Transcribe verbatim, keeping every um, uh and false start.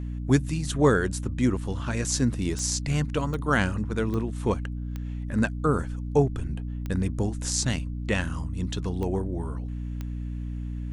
With these words, the beautiful Hyacinthia stamped on the ground with her little foot, and the earth opened, and they both sank down into the lower world.